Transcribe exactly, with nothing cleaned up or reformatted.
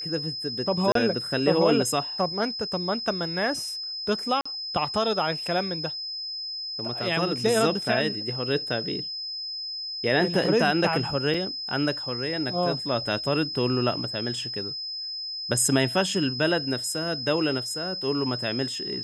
كده بت بت طب هقول لك بتخليه طب هو هقول اللي لك صح. طب ما انت طب ما انت اما الناس تطلع تعترض على الكلام من ده، طب ما يعني تعترض وتلاقي رد بالظبط عادي، فعل. دي حرية تعبير. يعني انت انت الحريه عندك التعب الحرية، عندك حرية انك اه تطلع تعترض تقول له لا ما تعملش كده. بس ما ينفعش البلد نفسها، الدولة نفسها تقول له ما تعملش،